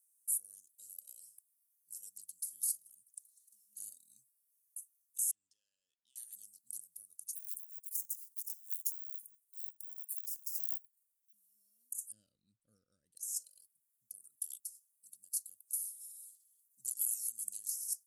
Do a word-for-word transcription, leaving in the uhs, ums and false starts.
before uh, that I lived in Tucson. Um, and uh, yeah, I mean, you know, Border Patrol everywhere because it's a it's a major uh, border crossing site. Mm-hmm. Um, or, or I guess uh, border gate into Mexico. But yeah, I mean, there's